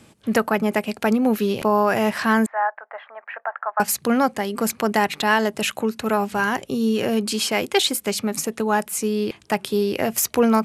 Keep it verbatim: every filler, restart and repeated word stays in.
Dokładnie tak jak pani mówi, bo Hanza to też nieprzypadkowa wspólnota i gospodarcza, ale też kulturowa i dzisiaj też jesteśmy w sytuacji takiej wspólnoty